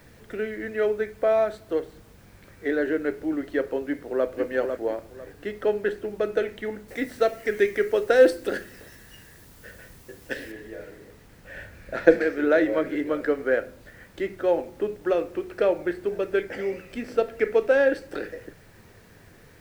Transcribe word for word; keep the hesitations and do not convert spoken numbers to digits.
Crut union de pastos. Et la jeune poule qui a pondu pour la première la fois. Qui comme bestumban del kiul, qui sap que t'es que potestre. Mais là, il manque, il manque un verre. Qui compte, toute blanche, toute calme, bestumban del kiul, qui sap que potestre.